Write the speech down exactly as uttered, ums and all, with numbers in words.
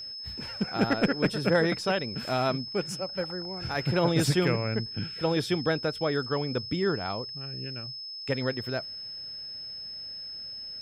uh, which is very exciting. Um, What's up, everyone? I can only How's assume. Can only assume, Brent. That's why you're growing the beard out. Uh, you know, getting ready for that